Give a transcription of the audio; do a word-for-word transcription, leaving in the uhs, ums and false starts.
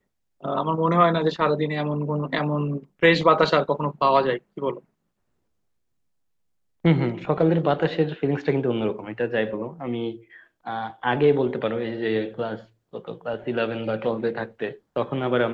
আহ, আমার মনে হয় না যে সারাদিনে এমন কোন এমন ফ্রেশ বাতাস আর কখনো পাওয়া যায়, কি বলো? হম হম সকালের বাতাসের ফিলিংসটা কিন্তু অন্যরকম, এটা যাই বলো। আমি আহ, আগে বলতে পারো এই যে ক্লাস কত ক্লাস ইলেভেন বা টুয়েলভে থাকতে, তখন আবার